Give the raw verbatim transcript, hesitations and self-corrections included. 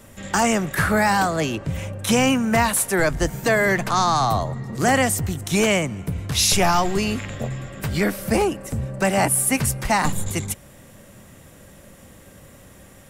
I am Crowley, Game Master of the Third Hall. Let us begin, shall we? Your fate but has six paths to take.